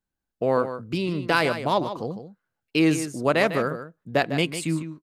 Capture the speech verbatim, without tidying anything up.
or being diabolical is whatever that makes you